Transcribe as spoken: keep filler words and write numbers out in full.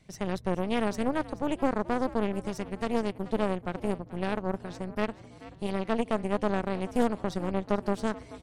En Las Pedroñeras, en un acto público arropado por el vicesecretario de Cultura del Partido Popular, Borja Semper, y el alcalde y candidato a la reelección, José Manuel Tortosa,